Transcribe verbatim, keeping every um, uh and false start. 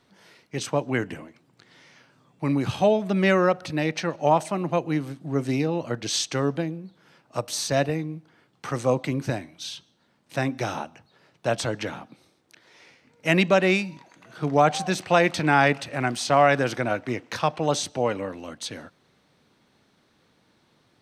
It's what we're doing. When we hold the mirror up to nature, often what we reveal are disturbing, upsetting, provoking things. Thank God. That's our job. Anybody who watched this play tonight, and I'm sorry there's going to be a couple of spoiler alerts here.